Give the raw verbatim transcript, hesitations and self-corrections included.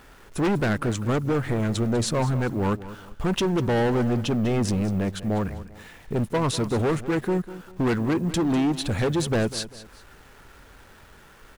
Three backers rubbed their hands when they saw him at work, punching the ball in the gymnasium next morning. And Fawcett, the horsebreaker, who had written to Leeds to hedge his bets,